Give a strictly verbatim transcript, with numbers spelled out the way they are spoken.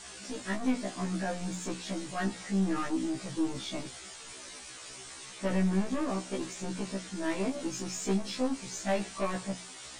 Under the ongoing Section one thirty-nine intervention, the removal of the executive mayor is essential to safeguard the